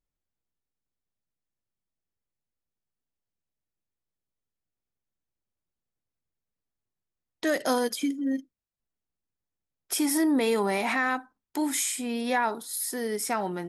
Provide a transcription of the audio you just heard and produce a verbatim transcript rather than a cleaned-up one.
对，呃，其实其实没有诶，它不需要是像我们